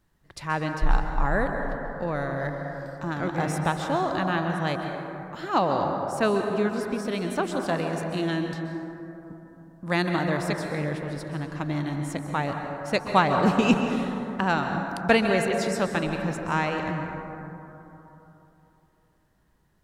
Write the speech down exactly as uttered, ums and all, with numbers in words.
tab into art or um, okay. a special, and I was like, wow, so you'll just be sitting in social studies and random other sixth graders will just kind of come in and sit quiet, sit quietly. um, but anyways, it's just so funny because I am